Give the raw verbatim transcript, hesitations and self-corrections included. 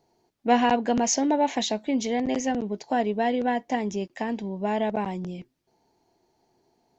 bahabwa amasomo abafasha kwinjira neza mu butwari bari batangiye kandi ubu barabanye